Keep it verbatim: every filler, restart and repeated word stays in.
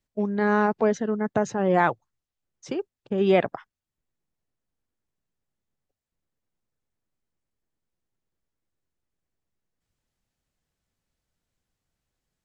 una, puede ser una taza de agua, ¿sí? Que hierva.